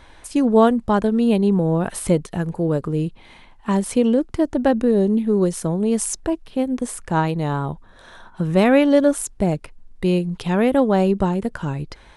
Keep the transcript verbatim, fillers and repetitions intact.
"You won't bother me any more," said Uncle Wiggily, as he looked at the baboon, who was only a speck in the sky now, a very little speck being carried away by the kite.